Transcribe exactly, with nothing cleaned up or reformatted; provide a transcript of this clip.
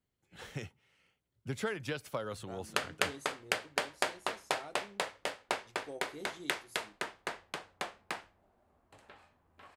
They're trying to justify Russell pra Wilson, aren't they? O conhecimento deve ser acessado de qualquer jeito, assim.